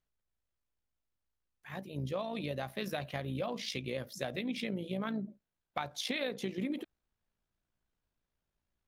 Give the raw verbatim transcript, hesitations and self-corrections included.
بعد اینجا یه دفعه زکریا شگفت زده میشه، میگه من بچه چجوری میتونم